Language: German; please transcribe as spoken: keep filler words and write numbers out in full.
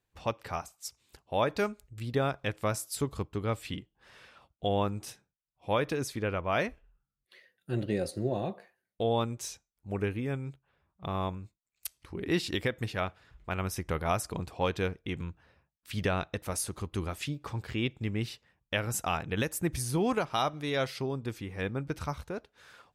Podcasts. Heute wieder etwas zur Kryptographie. Und heute ist wieder dabei Andreas Noack. Und moderieren ähm, tue ich. Ihr kennt mich ja. Mein Name ist Viktor Gaske und heute eben wieder etwas zur Kryptographie, konkret nämlich R S A. In der letzten Episode haben wir ja schon Diffie-Hellman betrachtet